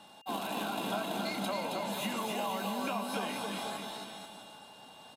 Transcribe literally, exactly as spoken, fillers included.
You are nothing.